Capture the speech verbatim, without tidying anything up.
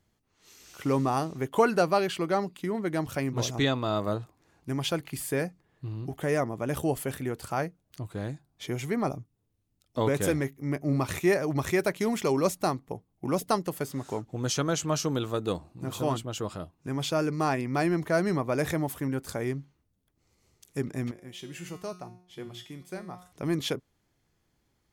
כלומר, וכל דבר יש לו גם קיום וגם חיים בעולם. משפיע מה אבל? למשל כיסא, mm-hmm. הוא קיים, אבל איך הוא הופך להיות חי? אוקיי. Okay. שיושבים עליו. Okay. בעצם הוא מחיה, הוא מחיה את הקיום שלו, הוא לא סתם פה. הוא לא סתם תופס מקום. הוא משמש משהו מלבדו. הוא נכון. משמש משהו אחר. למשל מים, מים הם קיימים, אבל איך הם הופכים להיות חיים? הם, הם, שמישהו שותה אותם, שהם משקיעים צמח. אתה מבין? ש...